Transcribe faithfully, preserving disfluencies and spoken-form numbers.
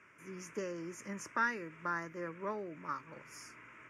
these days inspired by their role models.